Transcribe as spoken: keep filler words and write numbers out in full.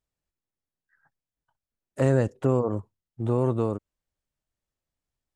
Evet, doğru. Doğru doğru.